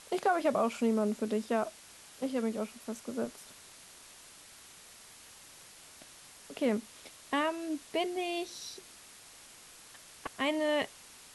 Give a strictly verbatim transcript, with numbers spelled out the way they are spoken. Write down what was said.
Ich glaube, ich habe auch schon jemanden für dich, ja. Ich habe mich auch schon festgesetzt. Okay. Ähm, bin ich eine